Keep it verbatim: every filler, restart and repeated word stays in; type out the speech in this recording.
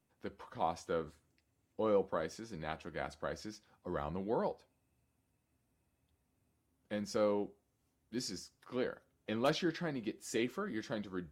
the cost of oil prices and natural gas prices around the world. And so this is clear. Unless you're trying to get safer, you're trying to